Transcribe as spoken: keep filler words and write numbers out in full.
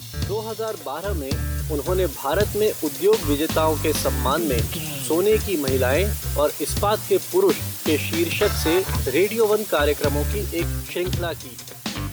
दो हज़ार बारह में उन्होंने भारत में उद्योग विजेताओं के सम्मान में सोने की महिलाएं और इस्पात के पुरुष के शीर्षक से रेडियो वन कार्यक्रमों की एक श्रृंखला की।